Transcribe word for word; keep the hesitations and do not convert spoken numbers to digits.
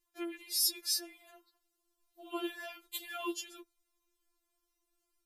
thirty-six a m Would have killed you.